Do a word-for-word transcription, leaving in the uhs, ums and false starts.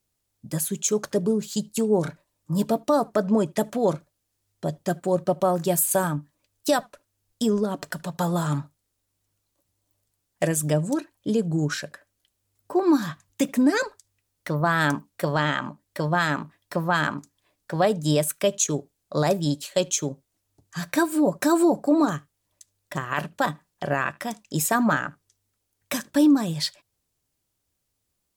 Да сучок-то был хитер, не попал под мой топор. Под топор попал я сам, тяп, и лапка пополам. Разговор лягушек. Кума, ты к нам? К вам, к вам, к вам, к вам. К воде скачу, ловить хочу. А кого, кого, кума? Карпа, рака и сама. Как поймаешь?